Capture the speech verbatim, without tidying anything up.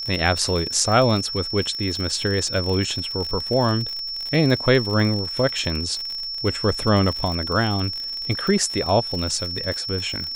the absolute silence with which these mysterious evolutions were performed, and the quavering reflections which were thrown upon the ground, increased the awfulness of the exhibition.